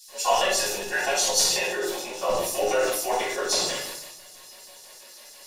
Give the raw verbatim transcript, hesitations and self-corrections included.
Phonics is an international standard of over forty hertz.